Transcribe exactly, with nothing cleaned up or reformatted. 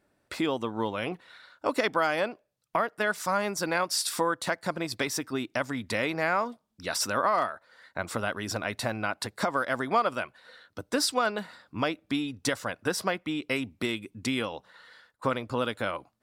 appeal the ruling. Okay, Brian, aren't there fines announced for tech companies basically every day now? Yes, there are. And for that reason, I tend not to cover every one of them. But this one might be different. This might be a big deal. Quoting Politico,